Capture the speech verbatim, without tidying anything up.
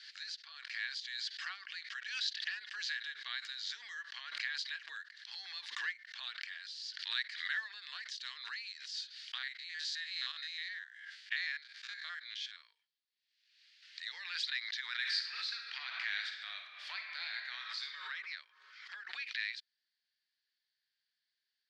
This podcast is proudly produced and presented by the Zoomer Podcast Network, home of great podcasts like Marilyn Lightstone Reads, Idea City on the Air, and The Garden Show. You're listening to an exclusive podcast of Fight Back on Zoomer Radio, heard weekdays